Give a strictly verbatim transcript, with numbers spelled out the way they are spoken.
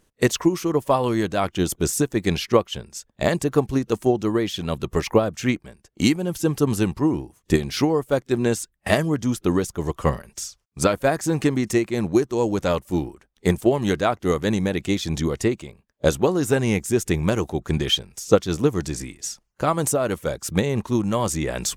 It's crucial to follow your doctor's specific instructions and to complete the full duration of the prescribed treatment, even if symptoms improve, to ensure effectiveness and reduce the risk of recurrence. Xifaxan can be taken with or without food. Inform your doctor of any medications you are taking, as well as any existing medical conditions, such as liver disease. Common side effects may include nausea and